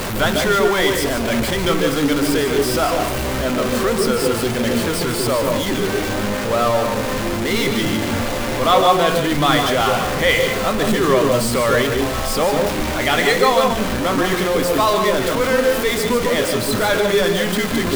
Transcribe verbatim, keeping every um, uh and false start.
Adventure awaits, and the kingdom isn't going to save itself, and the princess isn't going to kiss herself either. Well, maybe, but I want that to be my job. Hey, I'm the hero of the story, so I gotta get going. Remember, you can always follow me on Twitter, Facebook, and subscribe to me on YouTube to